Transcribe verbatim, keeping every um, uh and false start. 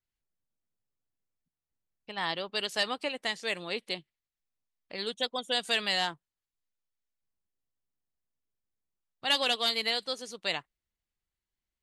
Claro, pero sabemos que él está enfermo, ¿viste? Él lucha con su enfermedad. Bueno, pero con el dinero todo se supera.